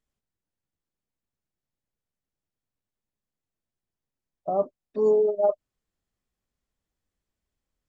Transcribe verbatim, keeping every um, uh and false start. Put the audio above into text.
आप तो आप